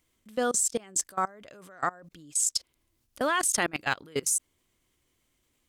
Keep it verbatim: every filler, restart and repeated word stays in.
Ville stands guard over our beast. The last time it got loose,